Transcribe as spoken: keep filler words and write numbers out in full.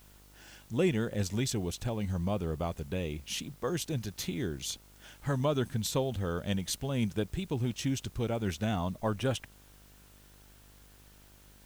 Later, as Lisa was telling her mother about the day, she burst into tears. Her mother consoled her and explained that people who choose to put others down are just